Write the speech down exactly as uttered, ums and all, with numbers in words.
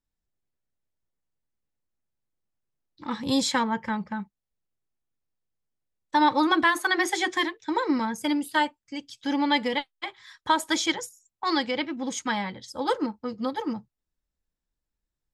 Ah inşallah kanka. Tamam o zaman ben sana mesaj atarım tamam mı? Senin müsaitlik durumuna göre paslaşırız. Ona göre bir buluşma ayarlarız. Olur mu? Uygun olur mu?